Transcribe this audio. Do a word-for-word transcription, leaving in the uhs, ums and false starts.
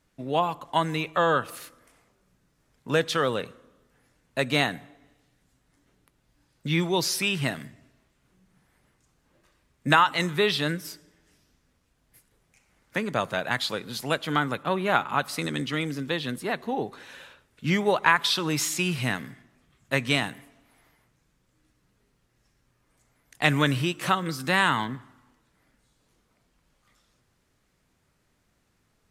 walk on the earth, literally, again. You will see him. Not in visions. Think about that, actually. Just let your mind like, oh yeah, I've seen him in dreams and visions. Yeah, cool. You will actually see him again. And when he comes down,